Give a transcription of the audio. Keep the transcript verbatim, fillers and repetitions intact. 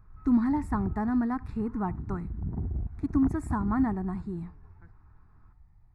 तुम्हाला सांगताना मला खेद वाटतोय की तुमचं सामान आलं नाही आहे.